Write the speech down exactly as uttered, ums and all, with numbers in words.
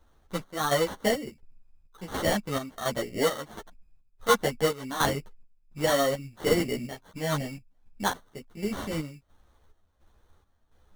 Christianity. Christians are the yes. Perfect overnight. Yellow and dated next morning. Not sixty-two.